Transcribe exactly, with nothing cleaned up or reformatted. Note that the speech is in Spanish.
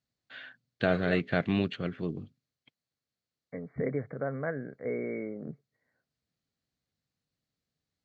Te vas a Pero, dedicar mucho al fútbol. ¿en serio está tan mal? Eh,